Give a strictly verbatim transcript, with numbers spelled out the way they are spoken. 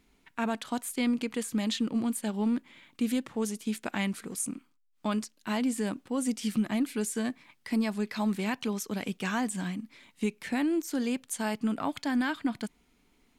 Aber trotzdem gibt es Menschen um uns herum, die wir positiv beeinflussen. Und all diese positiven Einflüsse können ja wohl kaum wertlos oder egal sein. Wir können zu Lebzeiten und auch danach noch das